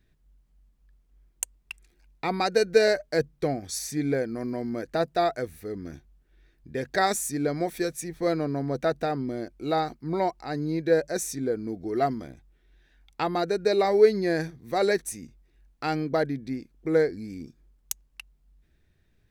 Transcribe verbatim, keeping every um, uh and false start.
Amadede etɔ̃ si le nɔnɔmetata eve me. Ɖeka si le mɔfiati ƒe nɔnɔmetata me la mlɔ anyi ɖe esi le nogo la me. Amadede la woe nye valeti, aŋgbaɖiɖi kple ʋi.